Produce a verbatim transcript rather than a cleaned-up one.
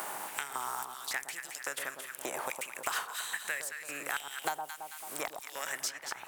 啊，想听的歌全部也会听得到。对，所以啊，那也我很期待。